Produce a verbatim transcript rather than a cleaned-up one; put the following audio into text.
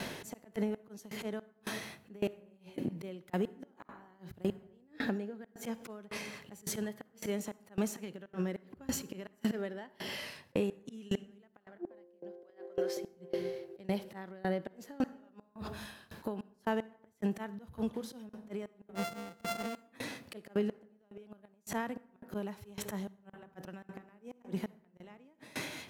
que ha tenido el consejero de, del Cabildo, a Fray Marina. Amigos, gracias por la sesión de esta presidencia en esta mesa, que creo que no merezco, así que gracias de verdad. Eh, y le doy la palabra para que nos pueda conducir en esta rueda de prensa, donde vamos, como saben, a presentar dos concursos en materia de innovación que el Cabildo ha tenido a bien organizar en el marco de las fiestas de honor a la patrona de Canarias, la Virgen de Candelaria.